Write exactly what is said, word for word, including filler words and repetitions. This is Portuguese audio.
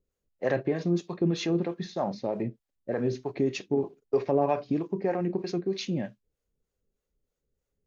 Era apenas mesmo porque eu não tinha outra opção, sabe? Era mesmo porque, tipo, eu falava aquilo porque era a única opção que eu tinha.